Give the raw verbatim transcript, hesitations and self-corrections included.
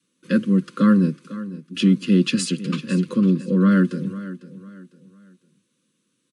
Edward Garnett, Garnett, G K Chesterton, and Conan O'Riordan.